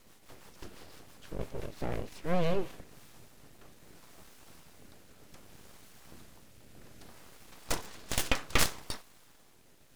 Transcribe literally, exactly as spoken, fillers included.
twenty thirty-three.